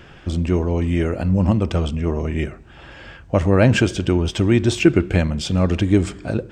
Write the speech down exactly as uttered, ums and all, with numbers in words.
thousand euro a year and one hundred thousand euro a year. What we're anxious to do is to redistribute payments in order to give